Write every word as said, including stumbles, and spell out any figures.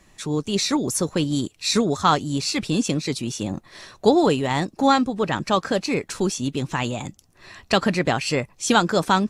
处第十五次会议十五号以视频形式举行，国务委员、公安部部长赵克志出席并发言。赵克志表示，希望各方